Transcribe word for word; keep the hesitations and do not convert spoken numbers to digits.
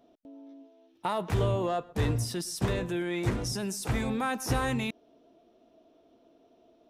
I'll blow up into smithereens and spew my tiny